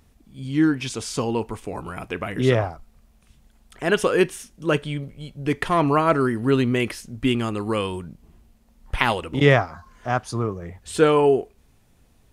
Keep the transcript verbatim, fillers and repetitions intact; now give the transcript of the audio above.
you're just a solo performer out there by yourself. Yeah. And it's it's like you, you the camaraderie really makes being on the road palatable. Yeah, absolutely. So